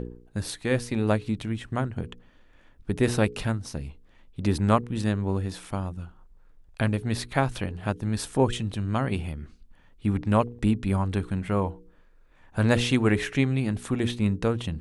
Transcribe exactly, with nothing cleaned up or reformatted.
and scarcely likely to reach manhood. But this I can say, he does not resemble his father, and if Miss Catherine had the misfortune to marry him, he would not be beyond her control, unless she were extremely and foolishly indulgent.